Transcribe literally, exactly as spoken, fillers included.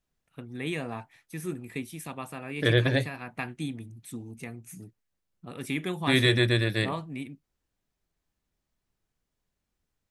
很累了啦，就是你可以去沙巴沙拉越去看一对对对下它当地民族这样子，呃，而且又不用花钱，对对对对对对对然后你